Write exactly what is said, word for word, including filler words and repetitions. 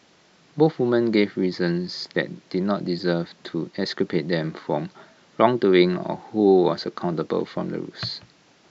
both women gave reasons that did not deserve to exculpate them from wrongdoing or who was accountable for the ruse